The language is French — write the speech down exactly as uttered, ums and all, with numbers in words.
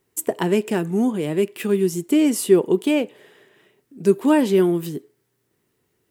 avec amour et avec curiosité sur « Ok, de quoi j'ai envie ?»